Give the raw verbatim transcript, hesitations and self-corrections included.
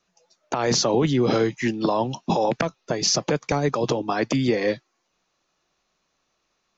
大嫂要去元朗河北第十一街嗰度買啲嘢